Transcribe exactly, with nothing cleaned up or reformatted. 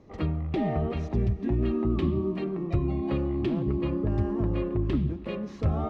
else to do. Running around looking so